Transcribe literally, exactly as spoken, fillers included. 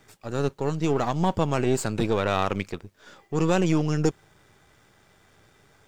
அதாவது குழந்தையோட அம்மா அப்பா மேலேயே சந்தேகம் வர ஆரம்பிக்குது. ஒருவேளை இவங்க ரெண்டு